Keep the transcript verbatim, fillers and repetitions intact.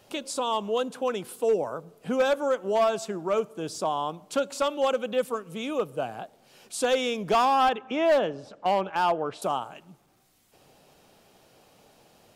Look at Psalm one twenty-four. Whoever it was who wrote this psalm took somewhat of a different view of that, saying God is on our side.